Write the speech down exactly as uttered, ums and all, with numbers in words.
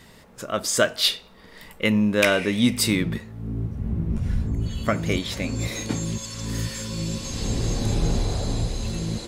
of such in the, the YouTube front page thing.